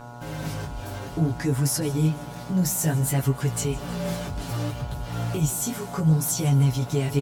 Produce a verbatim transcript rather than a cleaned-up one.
Où que vous soyez, nous sommes à vos côtés. Et si vous commenciez à naviguer avec